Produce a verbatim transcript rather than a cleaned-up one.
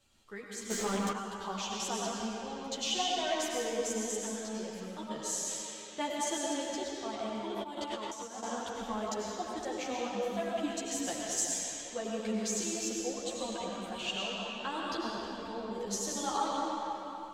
Groups designed and partially sighted people to share their experiences and hear from others. They're facilitated by a qualified counsellor and provide a confidential and therapeutic space where you can receive support from a professional and other people with a similar idea.